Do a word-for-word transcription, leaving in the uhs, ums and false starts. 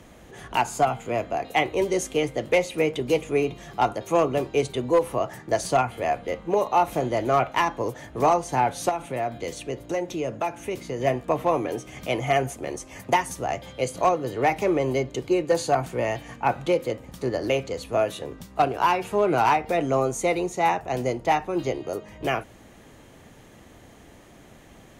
a software bug, and in this case the best way to get rid of the problem is to go for the software update. More often than not, Apple rolls out software updates with plenty of bug fixes and performance enhancements. That's why it's always recommended to keep the software updated to the latest version. On your iPhone or iPad, launch Settings app and then tap on General. Now